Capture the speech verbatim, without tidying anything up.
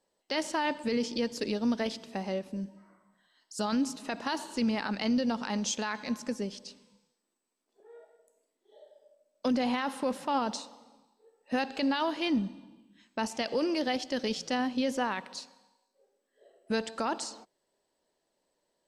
Deshalb will ich ihr zu ihrem Recht verhelfen. Sonst verpasst sie mir am Ende noch einen Schlag ins Gesicht. Und der Herr fuhr fort: Hört genau hin, was der ungerechte Richter hier sagt. Wird Gott